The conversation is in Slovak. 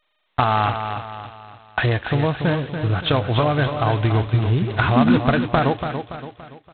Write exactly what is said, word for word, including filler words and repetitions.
A, a jak som vlastne začal oveľa viac audioknihy a hlavne pred pár rokov